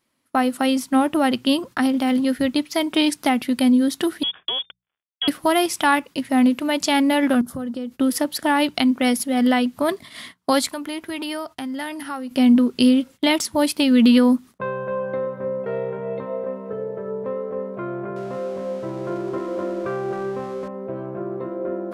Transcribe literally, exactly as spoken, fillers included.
Wi-Fi is not working. I'll tell you a few tips and tricks that you can use to fix it. Before I start, if you are new to my channel, don't forget to subscribe and press bell icon. Watch complete video and learn how you can do it. Let's watch the video.